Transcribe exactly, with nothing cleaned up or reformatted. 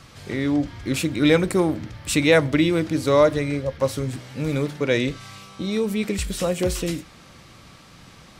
Eu, eu, cheguei, eu lembro que eu cheguei a abrir o episódio, aí passou um minuto por aí, e eu vi aqueles personagens, eu achei...